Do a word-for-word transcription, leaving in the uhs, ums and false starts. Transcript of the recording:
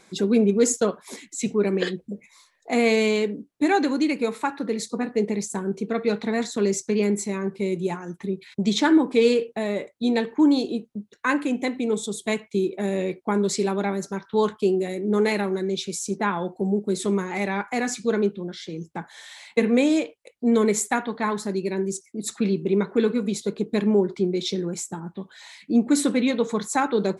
quindi questo sicuramente. Eh, però devo dire che ho fatto delle scoperte interessanti proprio attraverso le esperienze anche di altri. Diciamo che eh, in alcuni, anche in tempi non sospetti, eh, quando si lavorava in smart working, eh, non era una necessità o comunque insomma era, era sicuramente una scelta. Per me non è stato causa di grandi squilibri, ma quello che ho visto è che per molti invece lo è stato. In questo periodo forzato da,